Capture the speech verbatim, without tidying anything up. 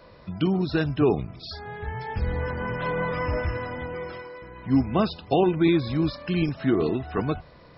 Do's and don'ts. You must always use clean fuel from a